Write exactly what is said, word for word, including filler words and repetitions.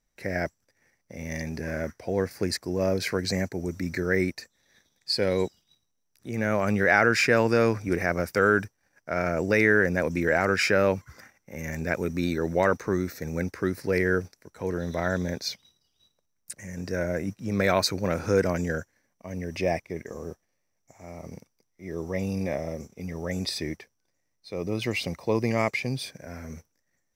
cap, and uh, polar fleece gloves, for example, would be great. So, you know, on your outer shell, though, you would have a third uh, layer, and that would be your outer shell, and that would be your waterproof and windproof layer for colder environments. And uh, you, you may also want a hood on your on your jacket or um, your rain uh, in your rain suit. So those are some clothing options. Um,